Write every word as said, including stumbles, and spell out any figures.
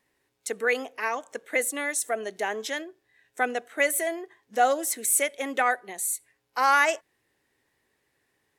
to bring out the prisoners from the dungeon, from the prison, those who sit in darkness. I